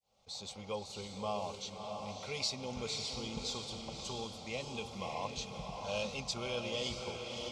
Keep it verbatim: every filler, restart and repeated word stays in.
As we go through March, increasing numbers as we sort of towards the end of March uh, into early April.